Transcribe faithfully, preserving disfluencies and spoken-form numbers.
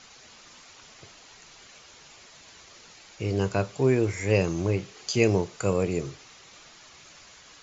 И на какую же мы тему говорим?